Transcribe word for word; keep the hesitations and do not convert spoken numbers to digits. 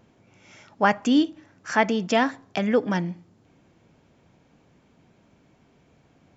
Wati, Khadija and Lukman.